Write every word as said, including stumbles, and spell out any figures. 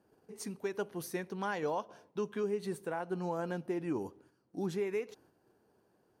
cinquenta por cento maior do que o registrado no ano anterior. O gerente